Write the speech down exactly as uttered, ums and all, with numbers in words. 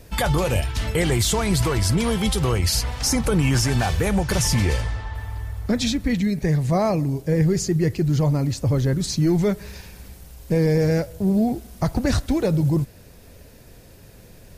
Cadora. Eleições dois mil e vinte e dois. Sintonize na democracia. Antes de pedir o intervalo, eu recebi aqui do jornalista Rogério Silva é, o, a cobertura do grupo